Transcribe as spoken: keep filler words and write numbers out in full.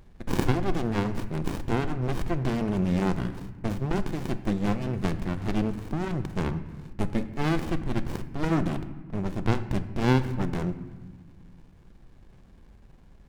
Created announcement ordered Mister Damon and the owner as much as if the young inventor had informed them that the airship had exploded and was about to die for them.